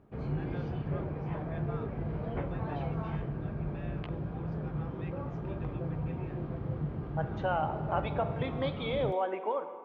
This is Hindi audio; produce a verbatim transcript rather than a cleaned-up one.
अच्छा, अभी कंप्लीट नहीं किए वो वाली कोर्स?